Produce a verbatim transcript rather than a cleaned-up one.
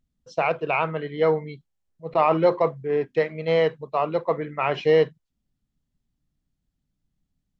ساعات العمل اليومي، متعلقة بالتأمينات، متعلقة بالمعاشات.